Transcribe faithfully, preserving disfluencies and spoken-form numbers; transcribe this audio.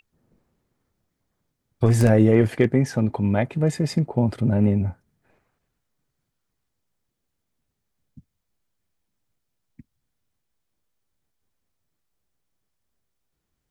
Pois é, e aí eu fiquei pensando, como é que vai ser esse encontro, né, Nina?